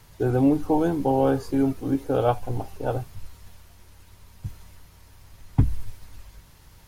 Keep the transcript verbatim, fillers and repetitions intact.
Desde muy joven, Bob había sido un prodigio de las artes marciales.